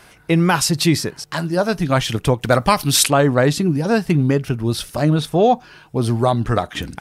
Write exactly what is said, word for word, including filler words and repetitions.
in Massachusetts. And the other thing I should have talked about, apart from sleigh racing, the other thing Medford was famous for was rum production.